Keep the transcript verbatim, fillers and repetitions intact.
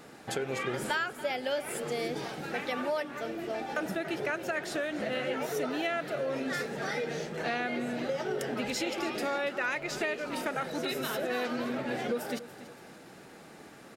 Schöner Schluss. Es war sehr lustig mit dem Mond und so. Wir haben es wirklich ganz arg schön äh, inszeniert und ähm, die Geschichte toll dargestellt und ich fand auch gut, dass es ähm, lustig